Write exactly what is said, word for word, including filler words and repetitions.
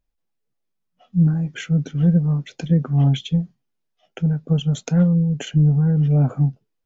"Najprzód wyrwał cztery gwoździe, które pozostały i utrzymywały blachę."